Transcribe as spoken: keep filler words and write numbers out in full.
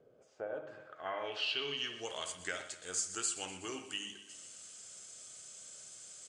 said, I'll show you what I've got, as this one will be